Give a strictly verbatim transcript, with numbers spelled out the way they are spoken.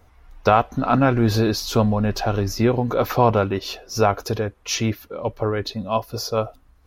Datenanalyse ist zur Monetarisierung erforderlich, sagte der Chief Operating Officer.